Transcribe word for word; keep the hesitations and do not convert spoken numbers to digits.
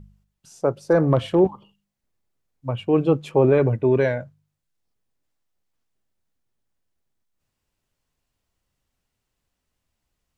सबसे मशहूर मशहूर जो छोले भटूरे हैं।